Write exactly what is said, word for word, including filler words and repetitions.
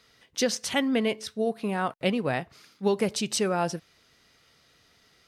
Just ten minutes walking out anywhere will get you two hours of